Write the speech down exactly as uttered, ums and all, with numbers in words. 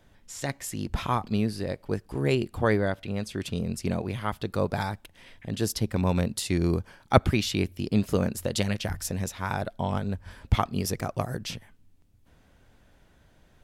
sexy pop music with great choreographed dance routines, you know, we have to go back and just take a moment to appreciate the influence that Janet Jackson has had on pop music at large.